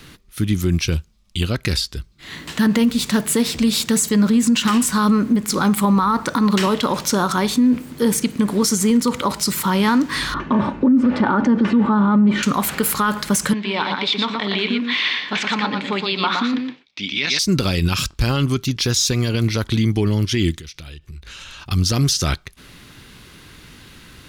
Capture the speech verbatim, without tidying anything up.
für die Wünsche Ihrer Gäste? Dann denke ich tatsächlich, dass wir eine Riesenchance haben, mit so einem Format andere Leute auch zu erreichen. Es gibt eine große Sehnsucht, auch zu feiern. Auch unsere Theaterbesucher haben mich schon oft gefragt, was können wir eigentlich noch erleben? Was kann man im Foyer machen? Die ersten drei Nachtperlen wird die Jazzsängerin Jacqueline Boulanger gestalten. Am Samstag,